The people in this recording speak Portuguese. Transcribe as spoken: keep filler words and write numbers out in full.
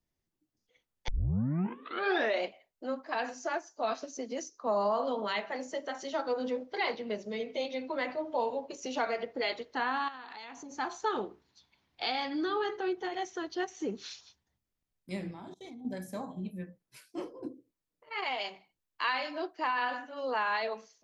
É, no caso, suas costas se descolam lá e parece que você está se jogando de um prédio mesmo. Eu entendi como é que o povo que se joga de prédio tá. É a sensação. É, não é tão interessante assim. Eu imagino, deve ser horrível. É. Aí, no caso, lá eu